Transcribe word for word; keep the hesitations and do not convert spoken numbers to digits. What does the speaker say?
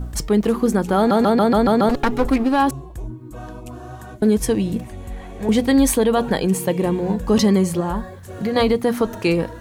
aspoň trochu znatelné. A pokud by vás o něco víc, můžete mě sledovat na Instagramu Kořeny zla, kde najdete fotky